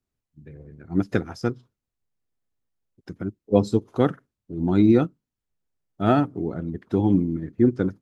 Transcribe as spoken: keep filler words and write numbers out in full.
ب- عملت العسل، انت فاهم، هو سكر وميه، اه، وقلبتهم فيهم ثلاث